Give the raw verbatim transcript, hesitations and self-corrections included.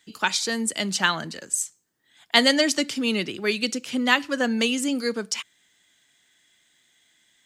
questions and challenges. And then there's the community, where you get to connect with an amazing group of